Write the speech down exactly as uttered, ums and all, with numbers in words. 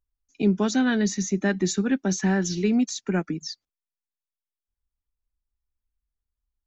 imposa la necessitat de sobrepassar els límits propis.